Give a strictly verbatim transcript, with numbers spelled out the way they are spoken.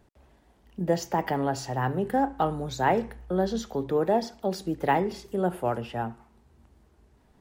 Destaquen la ceràmica, el mosaic, les escultures, els vitralls i la forja.